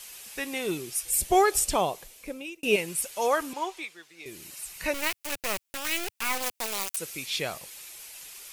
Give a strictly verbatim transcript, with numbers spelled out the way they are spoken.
the news, sports talk, comedians, or movie reviews. Connect with the three hour Philosophy Show.